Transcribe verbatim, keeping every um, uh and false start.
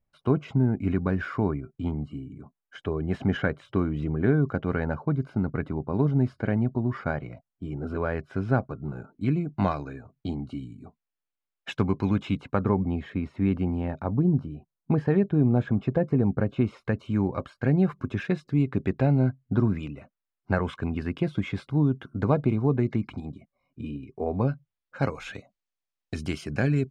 сточную или большую Индию, что не смешать с той землею, которая находится на противоположной стороне полушария и называется западную или малую Индией. Чтобы получить подробнейшие сведения об Индии, мы советуем нашим читателям прочесть статью об стране в путешествии капитана Друвиля. На русском языке существуют два перевода этой книги, и оба хорошие. Здесь и далее